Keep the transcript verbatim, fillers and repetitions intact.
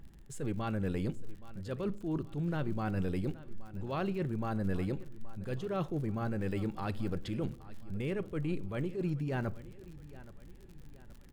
விமான நிலையம், ஜபல்பூர் தும்னா விமான நிலையம், குவாலியர் விமான நிலையம், கஜுராஹோ விமான நிலையம் ஆகியவற்றிலும் நேரப்படி வணிக ரீதியான